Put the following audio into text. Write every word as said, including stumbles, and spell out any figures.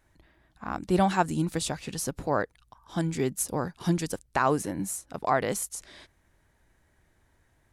um, they don't have the infrastructure to support hundreds or hundreds of thousands of artists.